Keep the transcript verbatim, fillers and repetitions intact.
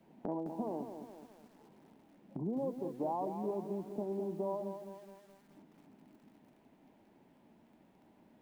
I'm like, huh. Do you know what the value of these paintings are?